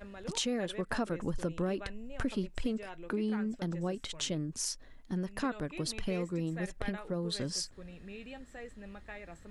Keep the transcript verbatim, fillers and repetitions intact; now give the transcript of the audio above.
The chairs were covered with the bright, pretty pink, green and white chintz, and the carpet was pale green with pink roses.